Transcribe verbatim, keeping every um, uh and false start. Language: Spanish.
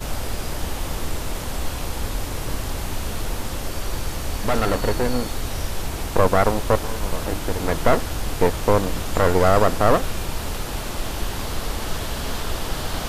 Bueno, le ofrecen probar un forno experimental que es con realidad avanzada.